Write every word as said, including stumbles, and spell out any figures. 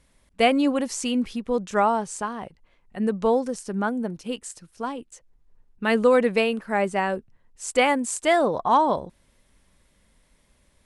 Then you would have seen people draw aside, and the boldest among them takes to flight. My Lord Yvain cries out, "Stand still, all!"